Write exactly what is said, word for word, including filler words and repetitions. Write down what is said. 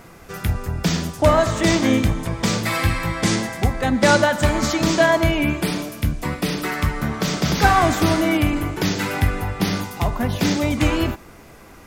或许你不敢表达真心的你，告诉你抛开虚伪的